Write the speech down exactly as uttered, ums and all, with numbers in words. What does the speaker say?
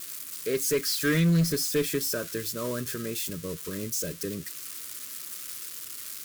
It's extremely suspicious that there's no information about brains that didn't